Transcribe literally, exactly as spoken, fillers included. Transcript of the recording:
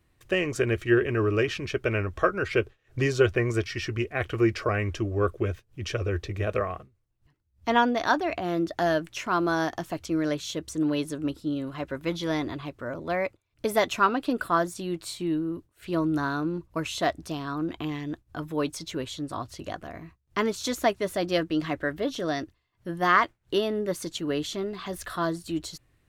things. And if you're in a relationship and in a partnership, these are things that you should be actively trying to work with each other together on. And on the other end of trauma affecting relationships in ways of making you hypervigilant and hyperalert is that trauma can cause you to feel numb or shut down and avoid situations altogether. And it's just like this idea of being hypervigilant, that in the situation has caused you to